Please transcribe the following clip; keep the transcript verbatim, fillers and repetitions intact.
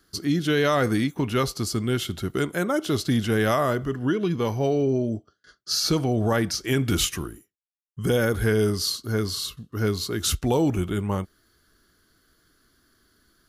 E J I, the Equal Justice Initiative, and, and not just E J I, but really the whole civil rights industry that has has has exploded in my